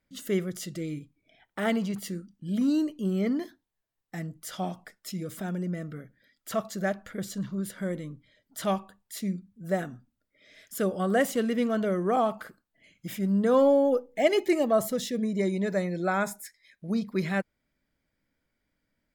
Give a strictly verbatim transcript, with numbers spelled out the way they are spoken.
favor today. I need you to lean in and talk to your family member. Talk to that person who's hurting. Talk to them. So unless you're living under a rock, if you know anything about social media, you know that in the last week we had